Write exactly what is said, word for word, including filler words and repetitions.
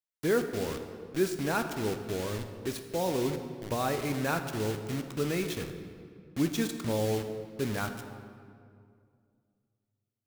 Therefore, this natural form is followed by a natural inclination, which is called the natural